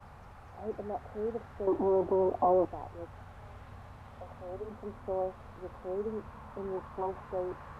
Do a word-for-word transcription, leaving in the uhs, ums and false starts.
right? And that creative state will bring all of that. You're, you're creating from source, you're creating in your flow state,